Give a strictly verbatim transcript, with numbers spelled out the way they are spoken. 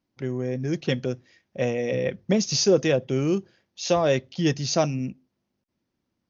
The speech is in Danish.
blev øh, nedkæmpet. Øh, mens de sidder der døde, så øh, giver de sådan